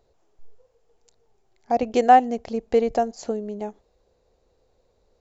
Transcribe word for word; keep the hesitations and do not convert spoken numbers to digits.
оригинальный клип перетанцуй меня